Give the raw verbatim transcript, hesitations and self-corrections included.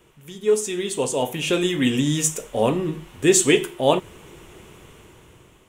Video series was officially released on this week on